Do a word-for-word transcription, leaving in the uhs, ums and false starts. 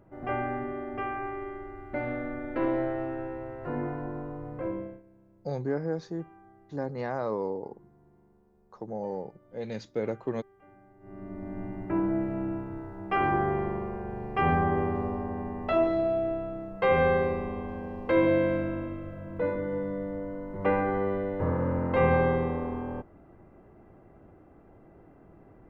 Un viaje así planeado, como en espera que uno...